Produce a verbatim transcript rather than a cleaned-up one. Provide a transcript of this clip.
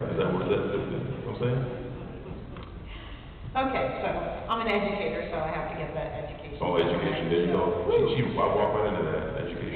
Is that what that is? You know what I'm saying? Okay, so I'm an educator, so I have to get that education. Oh, education, there you go. She, she, I walk right into that, education.